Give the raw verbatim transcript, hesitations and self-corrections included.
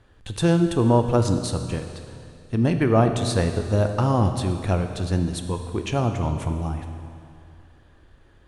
To turn to a more pleasant subject, it may be right to say that there are two characters in this book which are drawn from life.